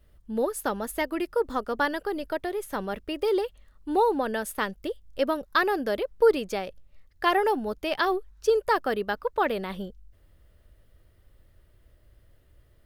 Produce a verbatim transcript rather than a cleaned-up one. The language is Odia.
ମୋ ସମସ୍ୟାଗୁଡ଼ିକୁ ଭଗବାନଙ୍କ ନିକଟରେ ସମର୍ପି ଦେଲେ ମୋ ମନ ଶାନ୍ତି ଏବଂ ଆନନ୍ଦରେ ପୂରିଯାଏ, କାରଣ ମୋତେ ଆଉ ଚିନ୍ତା କରିବାକୁ ପଡ଼େ ନାହିଁ।